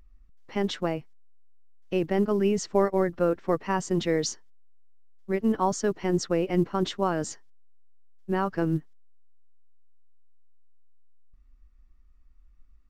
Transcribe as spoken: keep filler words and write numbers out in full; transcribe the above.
Penchway. A Bengalese four-oared boat for passengers. Written also Pensway and Punchwas. Malcolm.